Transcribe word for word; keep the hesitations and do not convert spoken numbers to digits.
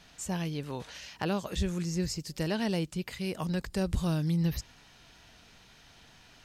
Sarajevo. Alors, je vous le disais aussi tout à l'heure, elle a été créée en octobre mille neuf cent